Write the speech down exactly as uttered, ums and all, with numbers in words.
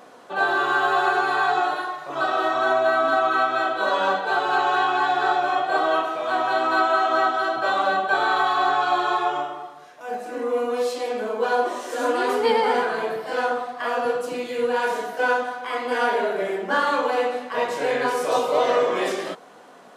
And now you're in my way. I train myself for a wish.